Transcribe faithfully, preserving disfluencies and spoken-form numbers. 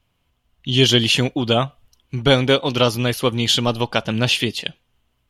"Jeżeli się uda, będę od razu najsławniejszym adwokatem na świecie."